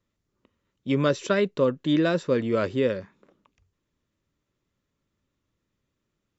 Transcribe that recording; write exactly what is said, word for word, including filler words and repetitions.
you must try Tortillas while you are here